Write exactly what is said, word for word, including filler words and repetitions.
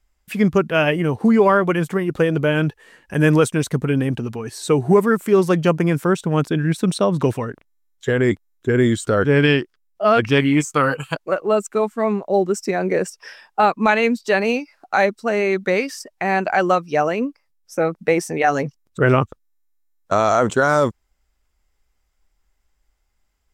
if you can put, uh, you know, who you are, what instrument you play in the band, and then listeners can put a name to the voice. So whoever feels like jumping in first and wants to introduce themselves, go for it. Jenny, Jenny, you start. Jenny, uh, Jenny, you start. Let, let's go from oldest to youngest. Uh, my name's Jenny. I play bass, and I love yelling. So bass and yelling. Right on. Uh, I'm Trav.